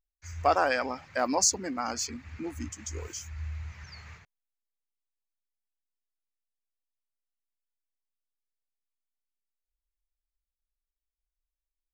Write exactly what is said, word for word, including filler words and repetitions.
para ela. É a nossa homenagem no vídeo de hoje.